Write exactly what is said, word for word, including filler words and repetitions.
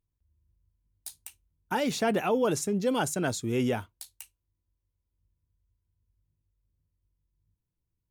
Aisha da Auwal sun jima suna soyayya.